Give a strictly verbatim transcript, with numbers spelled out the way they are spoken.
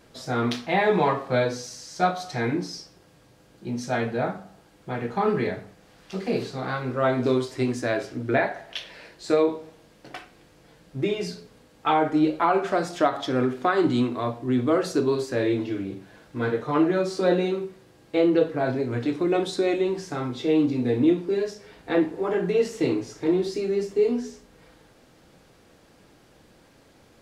some amorphous substance inside the mitochondria. Okay, so I'm drawing those things as black. So these are the ultrastructural findings of reversible cell injury: mitochondrial swelling, endoplasmic reticulum swelling, some change in the nucleus. And what are these things? Can you see these things?